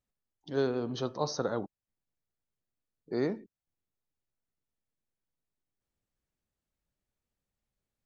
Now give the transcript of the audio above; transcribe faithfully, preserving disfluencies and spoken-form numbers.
آه، مش هتتأثر قوي. ايه.